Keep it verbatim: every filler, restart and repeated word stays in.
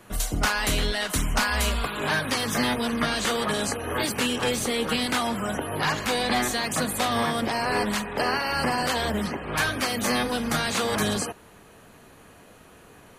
right, left, right. I'm dancing with my shoulders. This beat is taking over. I hear that saxophone. Da, da, da, da, da. I'm dancing with my shoulders.